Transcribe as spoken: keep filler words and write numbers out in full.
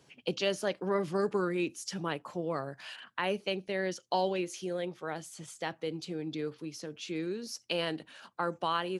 It just like reverberates to my core. I think there is always healing for us to step into and do if we so choose. And our bodies